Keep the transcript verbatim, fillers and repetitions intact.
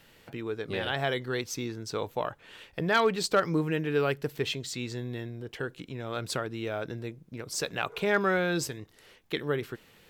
happy with it, man. Yeah. I had a great season so far. And now we just start moving into the, like the fishing season and the turkey, you know, I'm sorry, the, uh, and the, you know, setting out cameras and getting ready for